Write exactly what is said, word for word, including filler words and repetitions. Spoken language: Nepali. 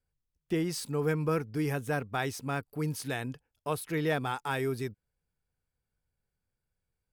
तेइस नोभेम्बर दुई हजार बाइसमा क्विन्सल्यान्ड, अस्ट्रेलियामा आयोजित